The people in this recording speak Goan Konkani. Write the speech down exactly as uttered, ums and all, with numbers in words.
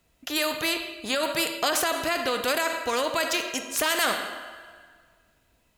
येवपी येवपी असभ्य दोतोराक पळोवपाची इत्सा ना.